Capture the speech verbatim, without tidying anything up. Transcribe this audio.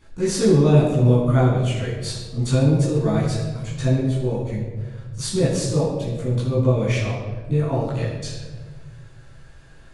They soon left the more crowded streets and turning to the right after ten minutes walking, the Smith stopped in front of a boa shop near Aldgate.